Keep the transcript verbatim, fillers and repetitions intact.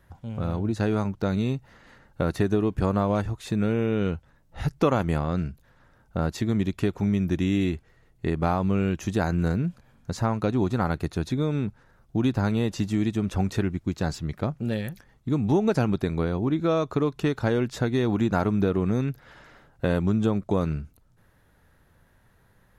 음. 어, 우리 자유한국당이 어, 제대로 변화와 혁신을 했더라면 어, 지금 이렇게 국민들이 예, 마음을 주지 않는 상황까지 오진 않았겠죠. 지금 우리 당의 지지율이 좀 정체를 빚고 있지 않습니까? 네. 이건 무언가 잘못된 거예요. 우리가 그렇게 가열차게 우리 나름대로는 문 정권